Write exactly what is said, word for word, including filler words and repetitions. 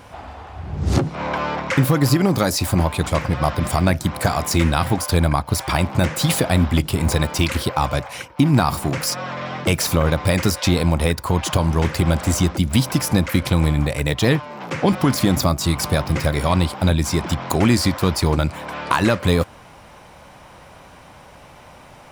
In Folge siebenunddreißig von Hockey O'Clock mit Martin Pfanner gibt K A C-Nachwuchstrainer Markus Peintner tiefe Einblicke in seine tägliche Arbeit im Nachwuchs. Ex-Florida Panthers G M und Headcoach Tom Rowe thematisiert die wichtigsten Entwicklungen in der N H L und Puls vierundzwanzig-Expertin Terry Hornig analysiert die Goalie-Situationen aller Playoffs.